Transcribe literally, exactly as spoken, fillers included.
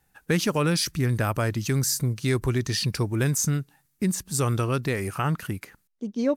Welche Rolle spielen dabei die jüngsten geopolitischen Turbulenzen, insbesondere der Iran-Krieg? Die